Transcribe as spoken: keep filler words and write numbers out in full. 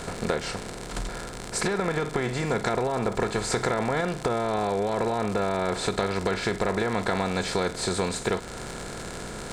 Дальше. Следом идет поединок Орландо против Сакраменто. У Орландо все так же большие проблемы. Команда начала этот сезон с трех